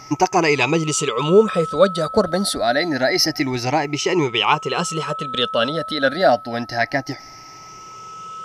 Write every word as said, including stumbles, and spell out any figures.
انتقل إلى مجلس العموم حيث وجه كوربن سؤالين لرئيسة الوزراء بشأن مبيعات الأسلحة البريطانية إلى الرياض وانتهاكات